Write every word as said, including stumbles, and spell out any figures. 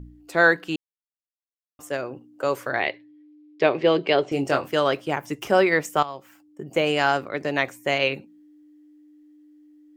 turkey. So go for it. Don't feel guilty and don't feel like you have to kill yourself the day of or the next day.